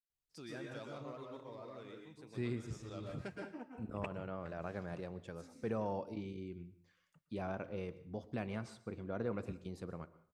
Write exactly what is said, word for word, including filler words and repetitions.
Estudiante, vamos a robarlo por robarlo y se encuentra Sí, con sí, el sí. celular. No, no, no, la verdad que me daría mucha cosa. Pero, y, y a ver, eh, vos planeás, por ejemplo, ahora te compraste el quince Pro Max.